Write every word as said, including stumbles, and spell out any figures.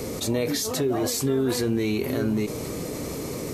next to the snooze and the and the